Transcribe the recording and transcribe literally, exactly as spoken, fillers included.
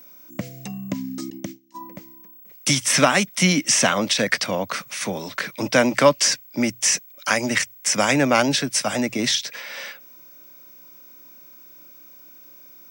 Die zweite Soundcheck-Talk-Folge. Und dann gerade mit eigentlich zwei Menschen, zwei Gästen,